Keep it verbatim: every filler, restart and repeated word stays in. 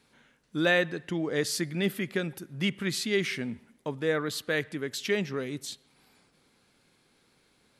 led to a significant depreciation of their respective exchange rates,